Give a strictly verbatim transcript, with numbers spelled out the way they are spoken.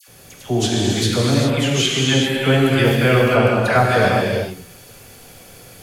που συζητήσαμε, ίσως είναι πιο ενδιαφέροντα από κάθε άλλη.